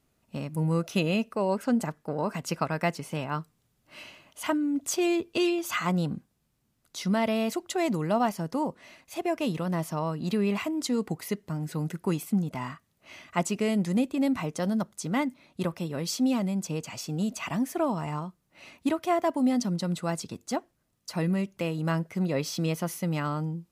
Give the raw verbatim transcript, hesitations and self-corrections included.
예, 묵묵히 꼭 손잡고 같이 걸어가 주세요. 삼칠일사 님. 주말에 속초에 놀러와서도 새벽에 일어나서 일요일 한 주 복습 방송 듣고 있습니다. 아직은 눈에 띄는 발전은 없지만 이렇게 열심히 하는 제 자신이 자랑스러워요. 이렇게 하다 보면 점점 좋아지겠죠? 젊을 때 이만큼 열심히 했었으면